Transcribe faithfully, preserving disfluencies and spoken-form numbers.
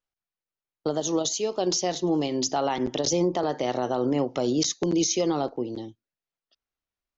La desolació que en certs moments de l'any presenta la terra del meu país condiciona la cuina.